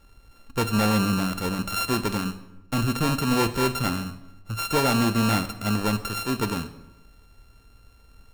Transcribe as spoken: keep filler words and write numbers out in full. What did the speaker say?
But knowing that I went to sleep again, and he came to me a third time, and still I knew thee not, and went to sleep again.